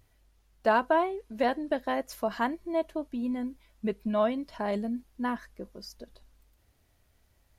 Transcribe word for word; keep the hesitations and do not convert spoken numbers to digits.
Dabei werden bereits vorhandene Turbinen mit neuen Teilen nachgerüstet.